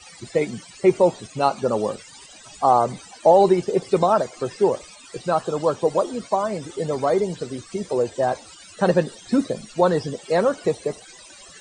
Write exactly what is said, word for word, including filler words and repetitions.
You say, hey, folks, it's not going to work. Um, all of these, it's demonic for sure. It's not going to work. But what you find in the writings of these people is that kind of an, two things. One is an anarchistic